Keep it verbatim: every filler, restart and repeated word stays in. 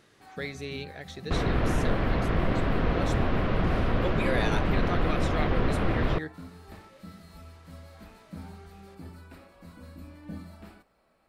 crazy. Actually, this year was seven months. But we are not here to talk about strawberries. We are here